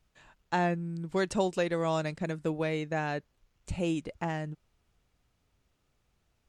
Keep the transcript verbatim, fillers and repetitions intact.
And we're told later on, and kind of the way that Tate and